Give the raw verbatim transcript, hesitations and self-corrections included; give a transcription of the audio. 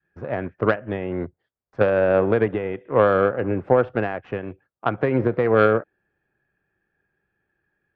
and threatening to litigate or an enforcement action on things that they were